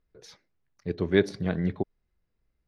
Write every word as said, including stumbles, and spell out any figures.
Je to věc někoho